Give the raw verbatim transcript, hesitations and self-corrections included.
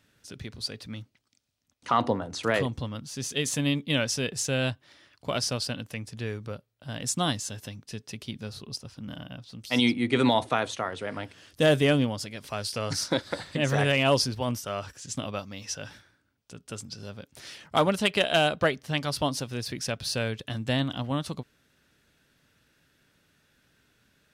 that people say to me. Compliments, right? Compliments. It's it's an you know it's a, it's a quite a self-centered thing to do, but uh, it's nice, I think, to, to keep those sort of stuff in there. Have some and you, you give them all five stars, right, Mike? They're the only ones that get five stars. Exactly. Everything else is one star because it's not about me, so it doesn't deserve it. Right, I want to take a, a break to thank our sponsor for this week's episode, and then I want to talk about